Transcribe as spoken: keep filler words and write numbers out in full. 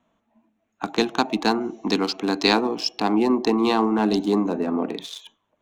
Aquel capitán de los plateados también tenía una leyenda de amores.